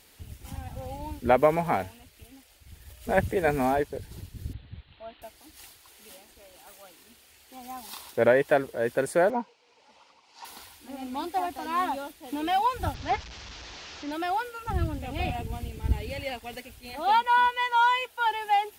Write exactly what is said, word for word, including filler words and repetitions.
¿Las va a mojar? No, espinas no hay, pero... Pero ahí está el, ahí está el suelo. En el monte voy parado. No me hundo, ¿ves? Si no me hundo, no me hundo. No, no me doy por